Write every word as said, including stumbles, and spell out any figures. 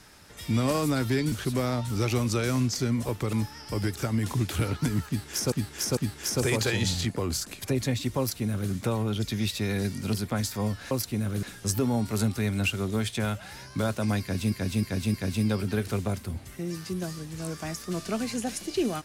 No, największym chyba zarządzającym Opern obiektami kulturalnymi so, so, so w tej części Polski. W tej części Polski nawet. To rzeczywiście, drodzy Państwo, Polski nawet z dumą prezentujemy naszego gościa. Beata Majka, dzięka, dzięka, dzięka. Dzień dobry, dyrektor Bartu. Dzień dobry, dzień dobry Państwu. No trochę się zawstydziłam.